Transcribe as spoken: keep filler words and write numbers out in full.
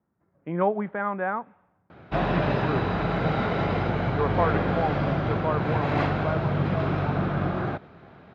And you know what we found out? They were part of the They're part of one oh one.